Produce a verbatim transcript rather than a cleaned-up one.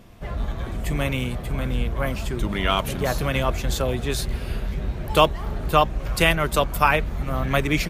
too many too many range to too many options. Yeah, too many options. So it's just top top ten or top five on my division.